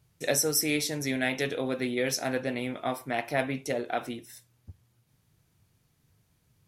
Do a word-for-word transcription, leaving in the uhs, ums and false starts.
These associations united over the years under the name of Maccabi Tel Aviv.